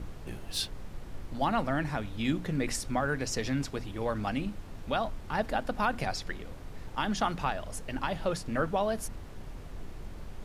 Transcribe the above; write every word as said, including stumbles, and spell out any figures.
News. Want to learn how you can make smarter decisions with your money? Well, I've got the podcast for you. I'm Sean Pyles, and I host NerdWallet's